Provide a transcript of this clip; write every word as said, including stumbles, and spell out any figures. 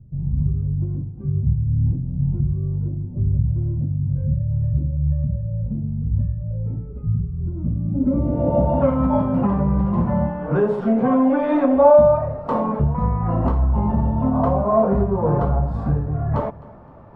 Listen to me, boys.